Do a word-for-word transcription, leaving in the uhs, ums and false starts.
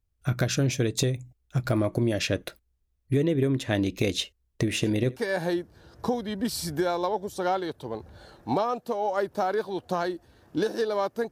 akashonshoreke aka makumyabiri n'eshatu byone biri mu cyandike cye tubishemere kowdii bishii laba kun sagaal iyo toban maanta oo ay taariikhdu tahay lix iyo labaatan